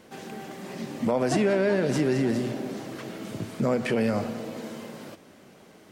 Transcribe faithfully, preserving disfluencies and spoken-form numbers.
Bon, vas-y, ouais, ouais, vas-y, vas-y, vas-y. Non, et plus rien.